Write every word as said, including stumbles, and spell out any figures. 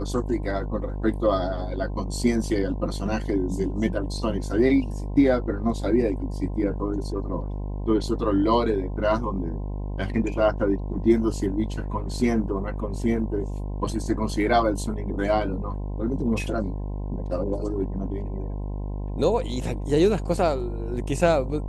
filosófica con respecto a la conciencia y al personaje del Metal Sonic. Sabía que existía, pero no sabía de que existía todo ese otro, todo ese otro lore detrás, donde la gente estaba hasta discutiendo si el bicho es consciente o no es consciente, o si se consideraba el Sonic real o no. Realmente un extraño. Me acabo de dar algo de que no tenía ni idea. No, y, y hay unas cosas, quizá